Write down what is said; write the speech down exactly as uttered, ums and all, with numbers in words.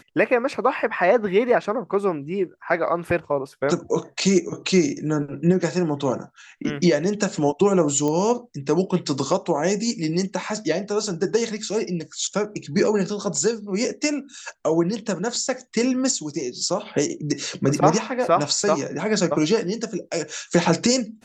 لكن مش هضحي بحياة غيري عشان انقذهم، دي حاجة انفير خالص، طب فاهم؟ اوكي اوكي ن- نرجع تاني لموضوعنا. مم. يعني انت في موضوع لو زرار انت ممكن تضغطه عادي، لان انت حاسس يعني انت مثلا ده, ده يخليك سؤال انك فرق كبير قوي انك تضغط زر ويقتل، او ان انت بنفسك تلمس وتأذي، صح؟ هي- دي- ما دي, ما دي صح حاجه صح نفسيه، صح دي حاجه صح. سيكولوجيه، ان انت في ال- في الحالتين